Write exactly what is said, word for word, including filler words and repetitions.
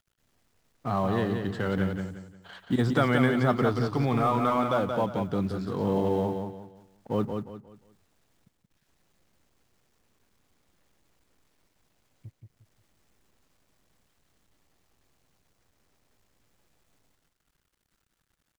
Ah, oye, qué chévere. Y eso también es, o sea, pero eso es como una, una banda de pop entonces, o, o,